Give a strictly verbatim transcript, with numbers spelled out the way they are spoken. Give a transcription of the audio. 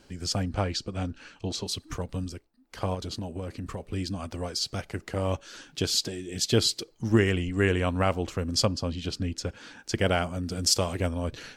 the same pace, but then all sorts of problems. The car just not working properly. He's not had the right spec of car. Just it's just really, really unravelled for him. And sometimes you just need to to get out and, and start again. And I